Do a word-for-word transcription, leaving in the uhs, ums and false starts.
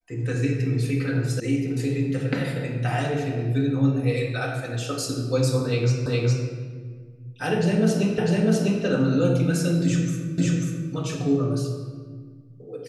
انت زهقت من الفكره نفسها، زهقت من فكره انت في الاخر انت عارف ان الفيلن هو اللي هيقل، عارف ان الشخص الكويس هو اللي هيكسب. عارف زي مثلا انت زي مثلا انت لما دلوقتي مثلا تشوف تشوف ماتش كوره مثلا،